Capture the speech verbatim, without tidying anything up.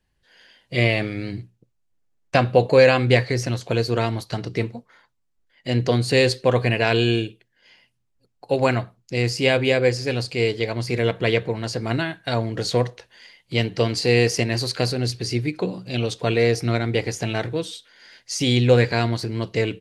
Em, Tampoco eran viajes en los cuales durábamos tanto tiempo. Entonces, por lo general, o bueno, eh, sí había veces en los que llegamos a ir a la playa por una semana a un resort. Y entonces, en esos casos en específico, en los cuales no eran viajes tan largos, sí lo dejábamos en un hotel